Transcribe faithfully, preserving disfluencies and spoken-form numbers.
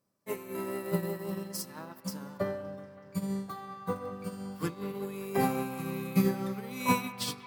years have done when we reach